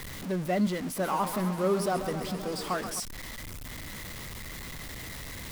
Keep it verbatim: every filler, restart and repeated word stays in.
the vengeance that often rose up in people's hearts.